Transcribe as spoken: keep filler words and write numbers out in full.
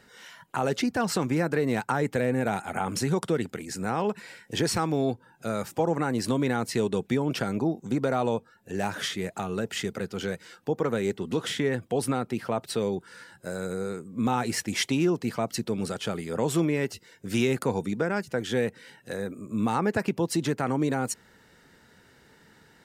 Ale čítal som vyjadrenia aj trénera Ramseyho, ktorý priznal, že sa mu v porovnaní s nomináciou do Pyeongchangu vyberalo ľahšie a lepšie, pretože poprvé je tu dlhšie, pozná tých chlapcov, e, má istý štýl, tí chlapci tomu začali rozumieť, vie, koho vyberať, takže e, máme taký pocit, že tá nominácia